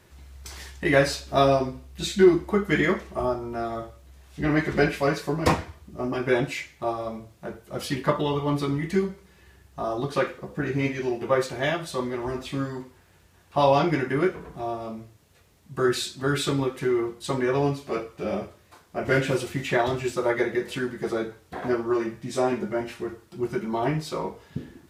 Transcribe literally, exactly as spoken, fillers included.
Hey guys, um, just do a quick video on, uh, I'm going to make a bench vise for my, on my bench. Um, I've, I've seen a couple other ones on YouTube. Uh, looks like a pretty handy little device to have, so I'm going to run through how I'm going to do it. Um, very, very similar to some of the other ones, but uh, my bench has a few challenges that I got to get through because I never really designed the bench with, with it in mind. So